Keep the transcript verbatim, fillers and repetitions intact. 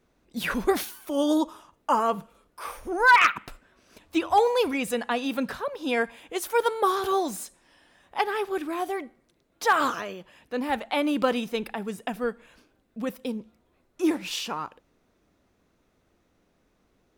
You're full of crap! The only reason I even come here is for the models. And I would rather die than have anybody think I was ever within earshot